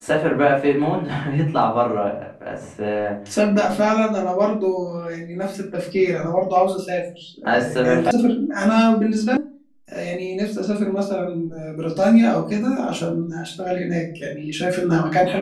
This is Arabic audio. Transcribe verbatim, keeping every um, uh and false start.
سافر بقى في مون يطلع بره بس. تصدق فعلا انا برضو يعني نفس التفكير، انا برضو عاوز اسافر. عايز يعني تسافر. اسافر انا بالنسبه لي يعني نفسي اسافر مثلا بريطانيا او كده عشان اشتغل هناك، يعني شايف انها مكان حلو